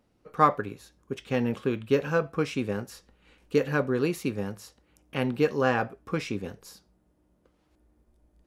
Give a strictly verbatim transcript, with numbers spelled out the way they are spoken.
properties, which can include GitHub push events, GitHub release events, and GitLab push events.